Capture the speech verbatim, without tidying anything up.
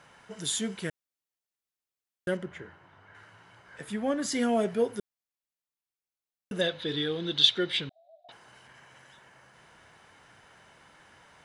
the soup can temperature. If you want to see how I built the that video in the description.